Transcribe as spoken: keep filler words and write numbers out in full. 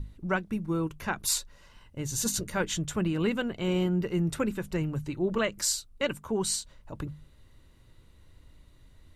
Rugby World Cups as assistant coach in twenty eleven and in twenty fifteen with the All Blacks, and of course helping